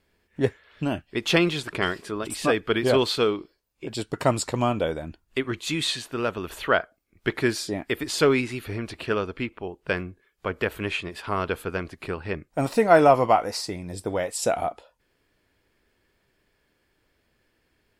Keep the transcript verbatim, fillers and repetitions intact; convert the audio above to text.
Yeah, no. It changes the character, like you say, but it's yeah. also... It, it just becomes Commando then. It reduces the level of threat, because yeah. if it's so easy for him to kill other people, then by definition it's harder for them to kill him. And the thing I love about this scene is the way it's set up.